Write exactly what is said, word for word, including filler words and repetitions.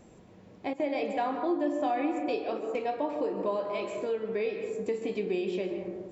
As an example, the sorry state of Singapore football exacerbates the situation.